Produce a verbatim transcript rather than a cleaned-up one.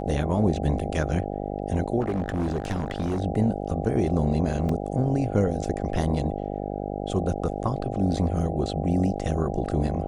They have always been together, and according to his account, he has been a very lonely man with only her as a companion, so that the thought of losing her was really terrible to him.